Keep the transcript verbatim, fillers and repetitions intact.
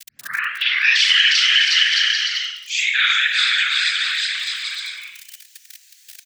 She died.